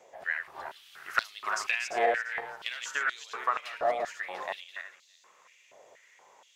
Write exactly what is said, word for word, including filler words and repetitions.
You found me can stand here in our studio in front of our green screen any